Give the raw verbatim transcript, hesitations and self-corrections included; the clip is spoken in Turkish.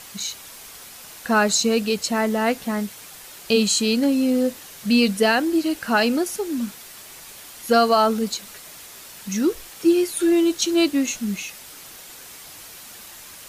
Karşıya geçerlerken eşeğin ayağı birdenbire kaymasın mı? Zavallıcık cup diye suyun içine düşmüş.